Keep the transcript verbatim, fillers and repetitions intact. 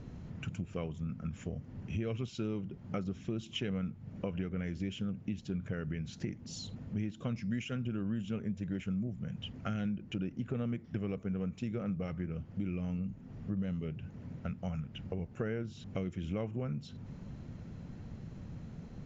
to two thousand four. He also served as the first chairman of the Organization of Eastern Caribbean States. His contribution to the regional integration movement and to the economic development of Antigua and Barbuda be long remembered and honored. Our prayers are with his loved ones